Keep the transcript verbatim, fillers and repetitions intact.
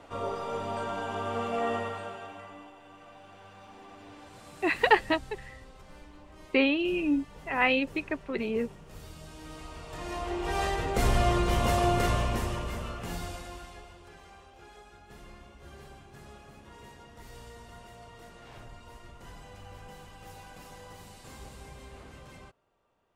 Sim, aí fica por isso.